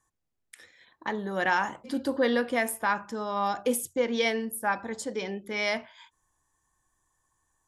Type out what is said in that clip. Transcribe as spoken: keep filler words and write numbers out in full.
Allora, tutto quello che è stato esperienza precedente